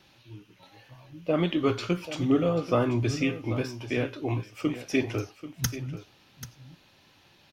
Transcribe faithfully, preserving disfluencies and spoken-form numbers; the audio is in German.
Damit übertrifft Müller seinen bisherigen Bestwert um fünf Zehntel.